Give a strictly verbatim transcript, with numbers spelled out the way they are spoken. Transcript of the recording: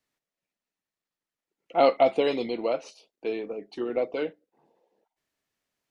Out out there in the Midwest, they like toured out there.